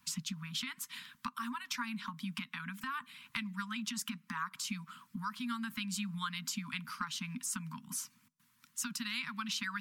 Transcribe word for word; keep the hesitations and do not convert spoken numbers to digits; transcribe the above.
situations, but I want to try and help you get out of that and really just get back to working on the things you wanted to and crushing some goals. So today I want to share with